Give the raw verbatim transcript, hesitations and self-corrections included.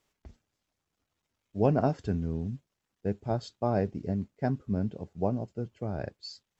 One afternoon, they passed by the encampment of one of the tribes.